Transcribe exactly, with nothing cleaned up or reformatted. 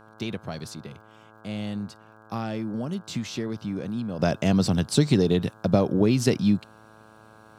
Data Privacy Day. And I wanted to share with you an email that Amazon had circulated about ways that you